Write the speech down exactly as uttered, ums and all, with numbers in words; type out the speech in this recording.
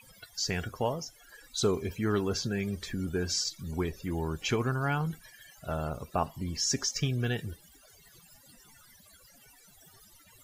Santa Claus. So if you're listening to this with your children around, uh, about the sixteen minute